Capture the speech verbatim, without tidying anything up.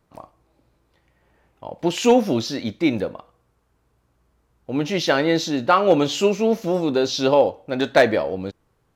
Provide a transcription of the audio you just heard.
嘛。哦，不舒服是一定的嘛。我们去想一件事，当我们舒舒服服的时候，那就代表我们